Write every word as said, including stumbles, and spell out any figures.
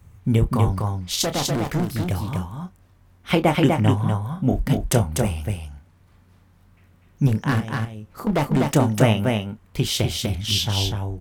Nếu con, Nếu con sẽ đạt được thứ gì đó, đó hãy đạt, hãy đạt được, được nó một cách trọn vẹn. vẹn. Nhưng ai ai không đạt được trọn vẹn, vẹn thì sẽ đến sau.